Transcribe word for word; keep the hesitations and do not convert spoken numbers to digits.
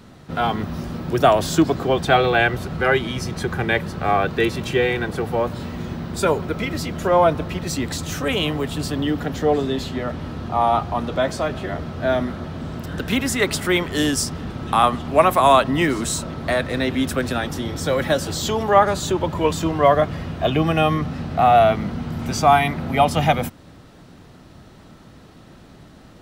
Um, with our super cool tele lamps, very easy to connect uh, daisy chain and so forth. So the P T C Pro and the P T C Extreme, which is a new controller this year, uh, on the back side here. Um, the P T C Extreme is um, one of our news at N A B twenty nineteen. So it has a zoom rocker, super cool zoom rocker, aluminum um, design. We also have a